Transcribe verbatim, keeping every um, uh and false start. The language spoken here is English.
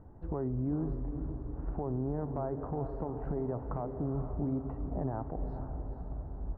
were used for nearby coastal trade of cotton, wheat, and apples.